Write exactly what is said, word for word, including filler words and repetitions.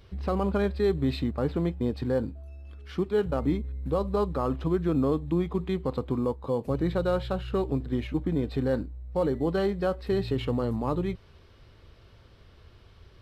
সালমান খানের চেয়ে বেশি পারিশ্রমিক নিয়েছিলেন। সূত্রের দাবি, ডগ ডগ গার্ল ছবির জন্য দুই কোটি পঁচাত্তর লক্ষ পঁয়ত্রিশ হাজার সাতশো উনত্রিশ রুপি নিয়েছিলেন। ফলে বোঝাই যাচ্ছে সে সময় মাধুরী